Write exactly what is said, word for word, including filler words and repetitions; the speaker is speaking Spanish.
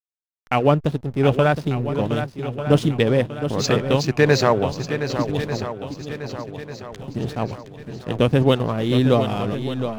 Aguanta setenta y dos horas sin comer, no sin beber. No sin beber. Si tienes agua, si tienes agua, si tienes agua, si tienes agua, si tienes agua. Entonces, bueno, ahí lo